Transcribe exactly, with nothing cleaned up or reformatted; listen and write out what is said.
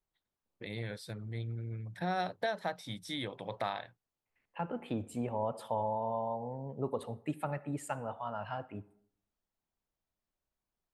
没有生命，它那它体积有多大呀？它的体积哦，从如果从地放在地上的话呢，它的体